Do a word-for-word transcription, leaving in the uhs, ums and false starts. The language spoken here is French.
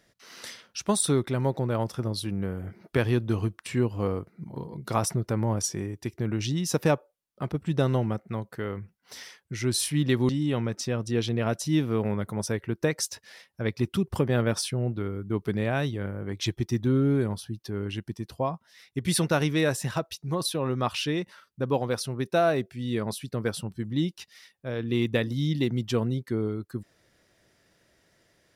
Je pense euh, clairement qu'on est rentré dans une euh, période de rupture euh, grâce notamment à ces technologies. Ça fait à- un peu plus d'un an maintenant que je suis l'évolution en matière d'I A générative. On a commencé avec le texte, avec les toutes premières versions de, de OpenAI, euh, avec G P T deux et ensuite euh, G P T trois. Et puis ils sont arrivés assez rapidement sur le marché, d'abord en version bêta et puis euh, ensuite en version publique. Euh, les D A L L-E, les Midjourney que, que